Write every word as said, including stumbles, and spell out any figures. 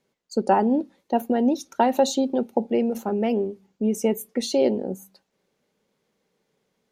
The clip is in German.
Sodann darf man nicht drei verschiedene Probleme vermengen, wie es jetzt geschehen ist.